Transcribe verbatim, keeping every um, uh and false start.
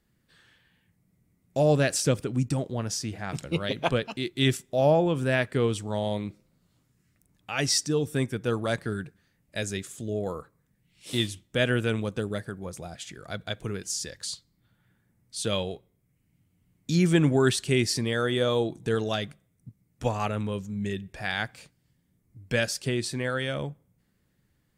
all that stuff that we don't want to see happen, right? Yeah. But if all of that goes wrong, I still think that their record as a floor is better than what their record was last year. I, I put it at six. So even worst case scenario, they're like bottom of mid pack. Best case scenario,